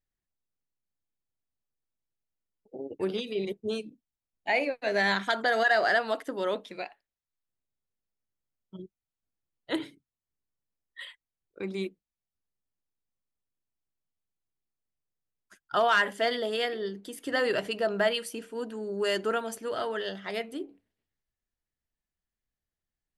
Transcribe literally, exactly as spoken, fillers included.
قولي لي الاثنين. ايوه، ده هحضر ورقه وقلم واكتب وراكي بقى. قولي. اه، عارفاه، اللي هي الكيس كده بيبقى فيه جمبري وسي فود وذره مسلوقه والحاجات دي.